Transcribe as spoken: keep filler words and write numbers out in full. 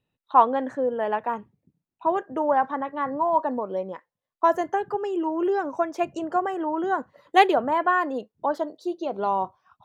ขอเงินคืนเลยแล้วกัน เพราะว่าดูแล้วพนักงานโง่กันหมดเลยเนี่ย คอลเซนเตอร์ก็ไม่รู้เรื่อง คนเช็กอินก็ไม่รู้เรื่อง แล้วเดี๋ยวแม่บ้านอีก โอ๊ย ฉันขี้เกียจรอ